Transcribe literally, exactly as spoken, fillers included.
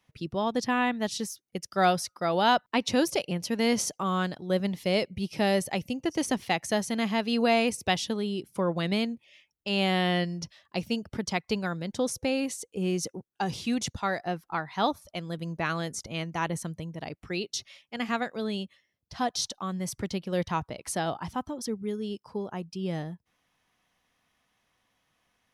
people all the time. That's just, it's gross. Grow up. I chose to answer this on Live and Fit because I think that this affects us in a heavy way, especially for women. And I think protecting our mental space is a huge part of our health and living balanced. And that is something that I preach. And I haven't really touched on this particular topic. So I thought that was a really cool idea.